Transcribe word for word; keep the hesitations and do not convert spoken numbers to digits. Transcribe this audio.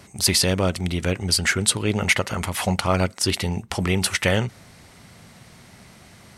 sich selber die Welt ein bisschen schön zu reden, anstatt einfach frontal halt sich den Problemen zu stellen.